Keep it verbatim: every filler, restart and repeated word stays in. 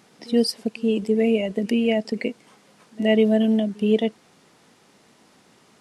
ޔޫސުފަކީ ދިވެހި އަދަބިއްޔާތުގެ ދަރިވަރުންނަށް ބީރަ